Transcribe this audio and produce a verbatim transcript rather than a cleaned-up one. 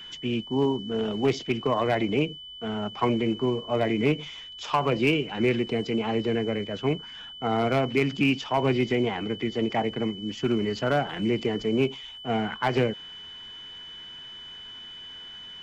एचपीको वेस्टफिल्डको अगाडि नै फाउन्टेनको अगाडि नै छ बजे हामीहरूले त्यहाँ चाहिँ आयोजना गरेका छौँ र बेलुकी छ बजे चाहिँ हाम्रो त्यो चाहिँ कार्यक्रम सुरु हुनेछ र हामीले त्यहाँ चाहिँ आज